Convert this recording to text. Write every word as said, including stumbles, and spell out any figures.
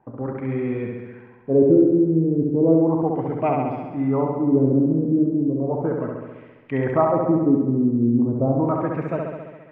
porque el hecho de que solo algunos pocos sepamos y yo y el mundo no lo sepan, que esa existe y nos está dando una fecha exacta,